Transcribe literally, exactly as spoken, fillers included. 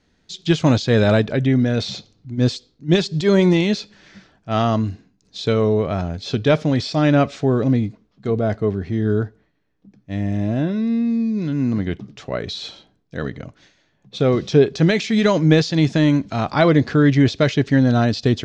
Just want to say that I, I do miss miss miss doing these. Um, so uh, so definitely sign up for. Let me go back over here, and let me go twice. There we go. So to to make sure you don't miss anything, uh, I would encourage you, especially if you're in the United States